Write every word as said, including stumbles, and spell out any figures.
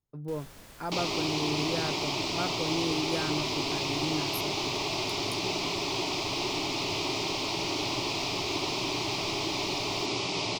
abụọ agbakọnyere iri atọ gbakọnye iri anọ pụtara iri na asatọ.